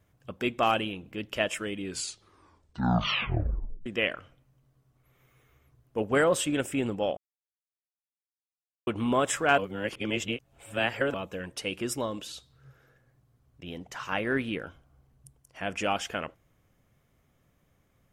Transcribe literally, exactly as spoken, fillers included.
a big body and good catch radius. There. But where else are you going to feed him the ball? I would much rather go out there and take his lumps the entire year. Have Josh kind of